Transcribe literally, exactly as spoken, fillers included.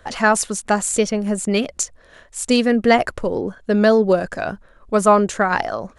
House was thus setting his net. Stephen Blackpool, the mill worker, was on trial.